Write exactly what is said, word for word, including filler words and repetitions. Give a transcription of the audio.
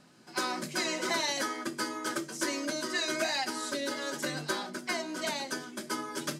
I can't head a single direction until I am dead.